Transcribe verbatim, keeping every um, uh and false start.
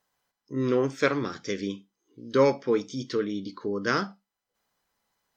Non fermatevi. Dopo i titoli di coda